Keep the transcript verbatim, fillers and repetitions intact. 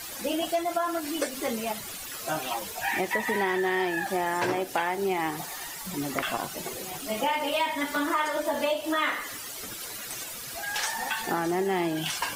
Dili ka na ba magbibisan yan? Ito si nanay. Siya nanay pa niya. Nadaka ako. Nagagayat na panghalo sa bake mat. Oh, nanay.